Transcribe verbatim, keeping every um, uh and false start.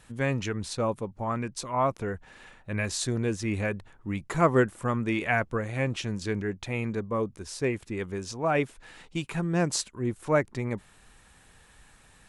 avenge himself upon its author, and as soon as he had recovered from the apprehensions entertained about the safety of his life, he commenced reflecting